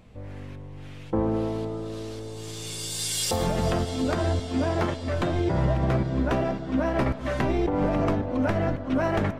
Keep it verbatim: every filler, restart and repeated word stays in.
Let it, let it, let it, let it, let it, let it, let it, let it.